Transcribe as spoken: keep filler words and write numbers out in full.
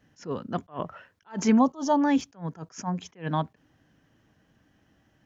そう、なんか、あ、地元じゃない人もたくさん来てるな